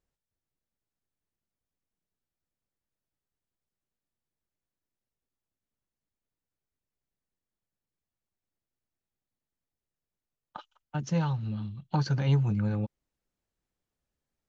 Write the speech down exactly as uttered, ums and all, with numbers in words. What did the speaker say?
啊，这样吗？澳洲的 A 五牛的我